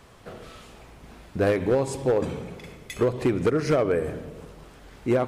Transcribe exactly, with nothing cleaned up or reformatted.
da je Gospod protiv države, iako